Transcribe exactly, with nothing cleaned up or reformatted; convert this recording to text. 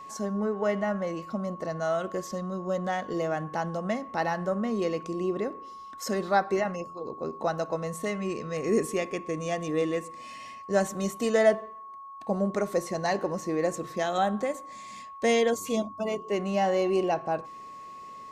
Soy muy buena, me dijo mi entrenador que soy muy buena levantándome, parándome y el equilibrio. Soy rápida, me dijo, cu- cuando comencé mi- me decía que tenía niveles, las- mi estilo era como un profesional, como si hubiera surfeado antes, pero siempre tenía débil la parte.